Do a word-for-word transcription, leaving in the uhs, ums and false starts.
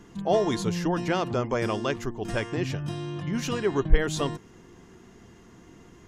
Always a short job done by an electrical technician, usually to repair something